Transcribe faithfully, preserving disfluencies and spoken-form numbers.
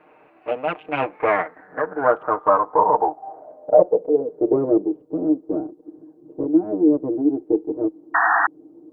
And that's now gone. Nobody else has that authority. That's what we have to do with the spring track. So now we have a leadership that has